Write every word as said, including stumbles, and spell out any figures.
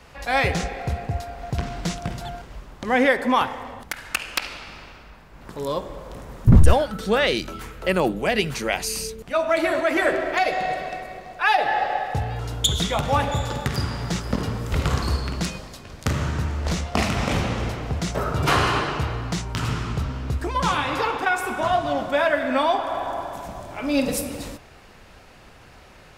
Hey! I'm right here, come on. Hello? Don't play in a wedding dress. Yo, right here, right here. Hey! Hey! What you got, boy? Come on, you gotta pass the ball a little better, you know? I mean, it's...